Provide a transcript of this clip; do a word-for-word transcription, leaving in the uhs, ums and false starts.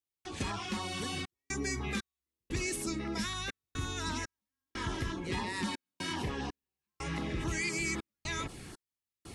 Peace of mind. Yeah.